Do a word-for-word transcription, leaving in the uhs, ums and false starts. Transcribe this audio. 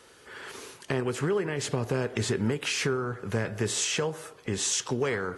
And what's really nice about that is it makes sure that this shelf is square